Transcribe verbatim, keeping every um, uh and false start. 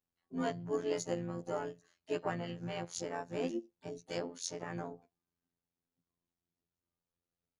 No et burles del meu dol, que quan el meu serà vell, el teu serà nou.